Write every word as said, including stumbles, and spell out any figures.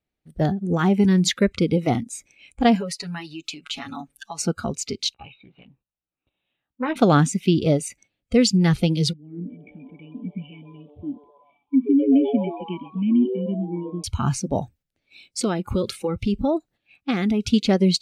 the live and unscripted events that I host on my YouTube channel, also called Stitched by Susan. My philosophy is there's nothing as warm and comforting as a handmade quilt, and so my mission is to get as many out in the world as possible. So I quilt for people, and I teach others